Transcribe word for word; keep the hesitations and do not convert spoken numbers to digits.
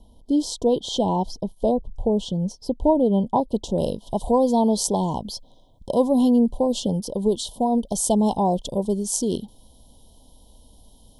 These straight shafts of fair proportions supported an architrave of horizontal slabs, the overhanging portions of which formed a semi-arch over the sea.